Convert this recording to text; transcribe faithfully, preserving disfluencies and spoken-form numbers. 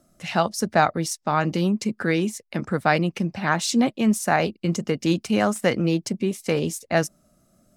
helps about responding to grief and providing compassionate insight into the details that need to be faced as